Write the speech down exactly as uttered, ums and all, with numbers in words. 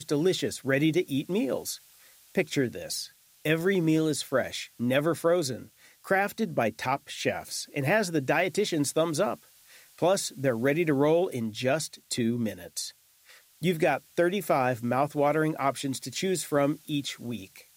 delicious, ready-to-eat meals. Picture this. Every meal is fresh, never frozen, crafted by top chefs, and has the dietitian's thumbs up. Plus, they're ready to roll in just two minutes. You've got thirty-five mouth-watering options to choose from each week.